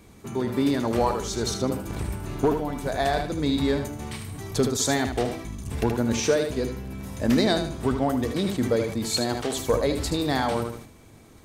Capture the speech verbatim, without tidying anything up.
Be in a water system. We're going to add the media to the sample. We're going to shake it, and then we're going to incubate these samples for eighteen hours